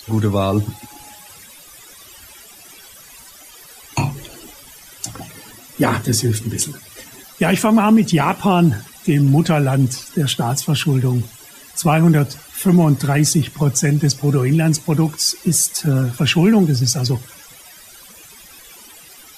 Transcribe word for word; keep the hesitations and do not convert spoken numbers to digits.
Gute Wahl. Ja, das hilft ein bisschen. Ja, ich fange mal an mit Japan, dem Mutterland der Staatsverschuldung. zweihundertfünfunddreißig Prozent des Bruttoinlandsprodukts ist äh, Verschuldung. Das ist also